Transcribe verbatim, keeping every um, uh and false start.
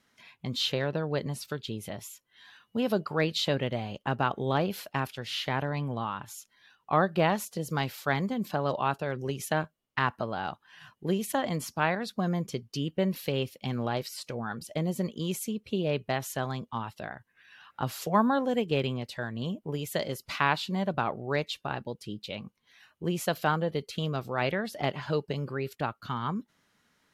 and share their witness for Jesus. We have a great show today about life after shattering loss. Our guest is my friend and fellow author, Lisa Appelo. Lisa inspires women to deepen faith in life's storms and is an E C P A best-selling author. A former litigating attorney, Lisa is passionate about rich Bible teaching. Lisa founded a team of writers at hope in grief dot com